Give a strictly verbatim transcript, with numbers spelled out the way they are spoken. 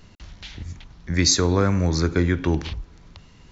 веселая музыка ютуб